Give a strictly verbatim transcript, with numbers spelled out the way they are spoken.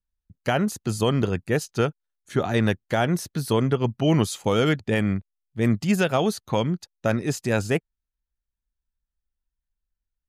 ganz besondere Gäste für eine ganz besondere Bonusfolge, denn wenn diese rauskommt, dann ist der Sekt